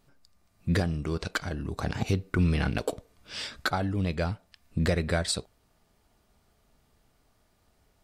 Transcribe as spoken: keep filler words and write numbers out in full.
gandoota qaalluu kana heddumminaan naqu. Qaalluun egaa gargaarsa